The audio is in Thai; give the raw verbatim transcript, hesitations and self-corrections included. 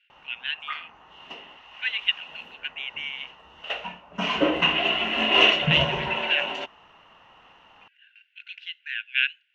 ก่อนหน้านี้ก็ยังเห็นทำตัวปกติดีไม่รู้นะแล้วก็คิดแบบนั้น